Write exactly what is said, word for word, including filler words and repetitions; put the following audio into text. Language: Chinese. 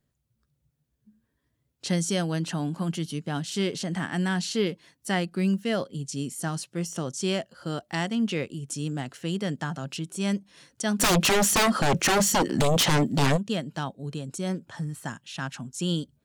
橙县蚊虫控制局表示，圣塔安娜市在 Greenville 以及 South Bristol 街和 Edinger 以及 McFadden 大道之间，将在周三和周四凌晨两点到五点间喷洒杀虫剂。